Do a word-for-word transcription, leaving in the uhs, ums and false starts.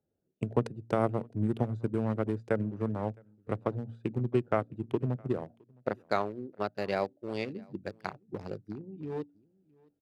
Enquanto editava, o Milton recebeu um H D externo do jornal para fazer um segundo backup de todo o material. Para ficar um material com ele, de backup, guarda vivo, e outro